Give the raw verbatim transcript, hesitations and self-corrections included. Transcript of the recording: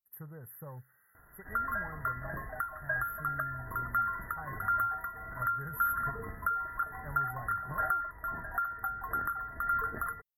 to this. So, for anyone that might have seen the title of this and was like, huh?